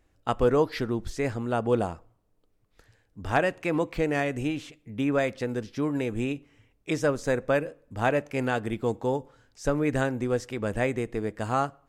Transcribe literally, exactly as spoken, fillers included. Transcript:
अपरोक्ष रूप से हमला बोला। भारत के मुख्य न्यायाधीश डी वाई चंद्रचूड़ ने भी इस अवसर पर भारत के नागरिकों को संविधान दिवस की बधाई देते हुए कहा